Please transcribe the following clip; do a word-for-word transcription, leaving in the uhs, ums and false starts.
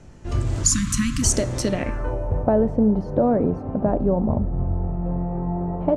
So take a step today by listening to stories about your mom.